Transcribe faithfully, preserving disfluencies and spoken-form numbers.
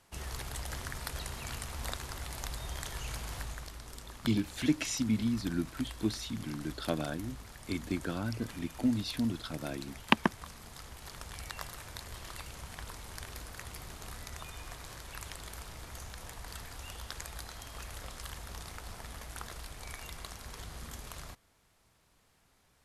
Il flexibilise le plus possible le travail et dégrade les conditions de travail.